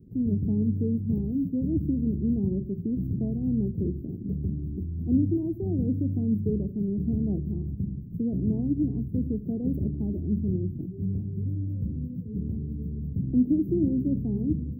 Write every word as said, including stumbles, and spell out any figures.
your phone three times, you'll receive an email with the thief's photo and location. And you can also erase your phone's data from your Panda account so that no one can access your photos or private information. In case you lose your phone,